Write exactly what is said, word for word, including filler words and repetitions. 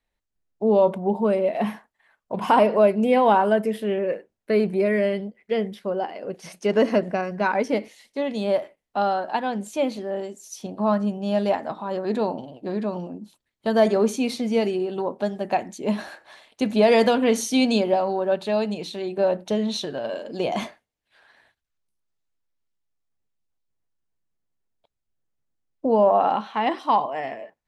我不会耶，我怕我捏完了就是被别人认出来，我就觉得很尴尬。而且就是你呃，按照你现实的情况去捏脸的话，有一种有一种像在游戏世界里裸奔的感觉，就别人都是虚拟人物，然后只有你是一个真实的脸。我还好哎，